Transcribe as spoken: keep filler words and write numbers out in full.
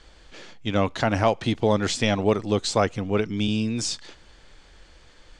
you know, kind of help people understand what it looks like and what it means.